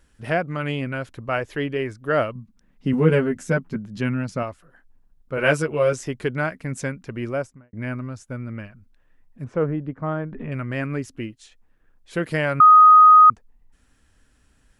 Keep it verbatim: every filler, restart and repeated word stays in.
had money enough to buy three days' grub, he would have accepted the generous offer. But as it was, he could not consent to be less magnanimous than the man, and so he declined in a manly speech, shook hands,